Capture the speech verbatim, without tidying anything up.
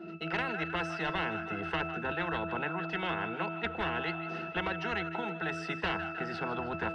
I grandi passi avanti fatti dall'Europa nell'ultimo anno e quali le maggiori complessità che si sono dovute affrontare.